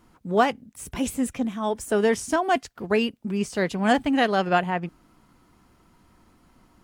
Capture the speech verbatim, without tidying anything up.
what spices can help. So there's so much great research. And one of the things I love about having